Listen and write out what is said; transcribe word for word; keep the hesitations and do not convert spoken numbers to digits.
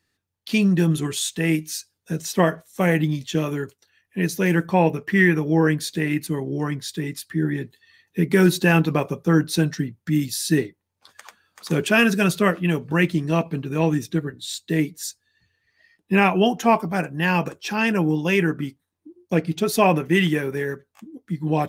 kingdoms or states that start fighting each other. And it's later called the period of the Warring States or Warring States period. It goes down to about the third century B C. So China's going to start, you know, breaking up into the, all these different states. Now, I won't talk about it now, but China will later be, like you just saw in the video there, you can watch